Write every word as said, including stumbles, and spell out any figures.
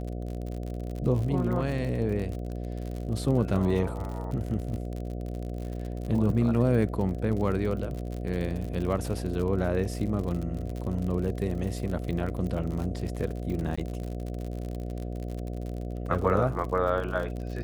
dos mil nueve. No, no somos tan no. viejos. En dos mil nueve con Pep Guardiola, eh, el Barça se llevó la décima con, con un doblete de Messi en la final contra el Manchester United. ¿Te acuerdas? Me acuerdo de haberla visto, sí,